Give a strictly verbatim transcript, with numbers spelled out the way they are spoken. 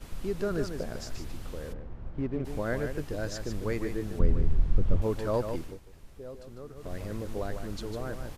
He had done his best, he declared. He had inquired at the desk and waited and waited, but the hotel people failed to notify him of Lackman's arrival.